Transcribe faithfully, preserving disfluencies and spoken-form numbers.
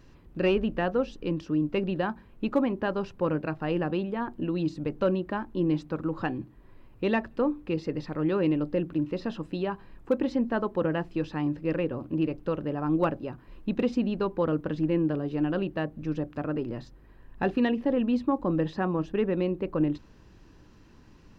reeditados en su integridad y comentados por Rafael Abella, Luis Betónica y Néstor Luján. El acto, que se desarrolló en el Hotel Princesa Sofía, fue presentado por Horacio Sáenz Guerrero, director de La Vanguardia, y presidido por el presidente de la Generalitat, Josep Tarradellas. Al finalizar el mismo, conversamos brevemente con el